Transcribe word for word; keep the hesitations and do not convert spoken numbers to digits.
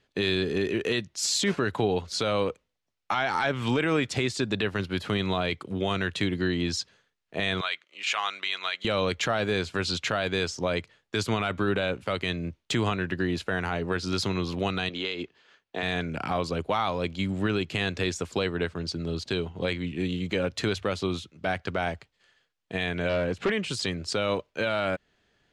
it, it, it's super cool. So I, I've literally tasted the difference between like one or two degrees and like Sean being like, yo, like try this versus try this. Like this one I brewed at fucking two hundred degrees Fahrenheit versus this one was one ninety-eight. And I was like, wow, like you really can taste the flavor difference in those two. Like you, you got two espressos back to back. And uh, it's pretty interesting. So uh,